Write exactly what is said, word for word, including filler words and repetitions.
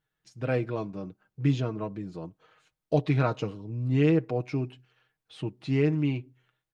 Drake London, Bijan Robinson. O tých hráčoch nie je počuť, sú tieňmi